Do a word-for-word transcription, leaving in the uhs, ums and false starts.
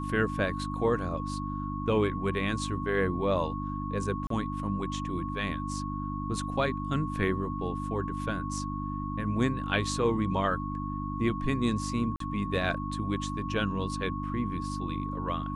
Fairfax Courthouse, though it would answer very well as a point from which to advance, was quite unfavorable for defense, and when I so remarked, the opinion seemed to be that to which the generals had previously arrived.